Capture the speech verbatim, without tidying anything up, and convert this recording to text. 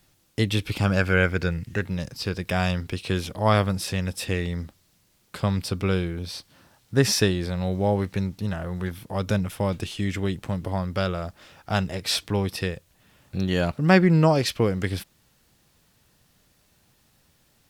it just became ever evident, didn't it, to the game, because I haven't seen a team come to Blues this season, or while we've been, you know, we've identified the huge weak point behind Bella and exploit it. Yeah. But maybe not exploiting, because